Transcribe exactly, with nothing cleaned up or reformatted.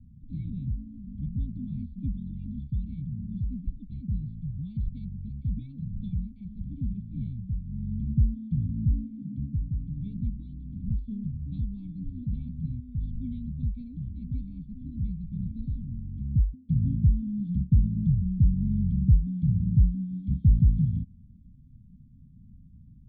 E quanto mais evoluídos forem os executantes, mais estética e bela se torna essa coreografia. De vez em quando, o professor dá ao ar da sua graça, escolhendo qualquer aluna que arrasta com leveza pelo salão.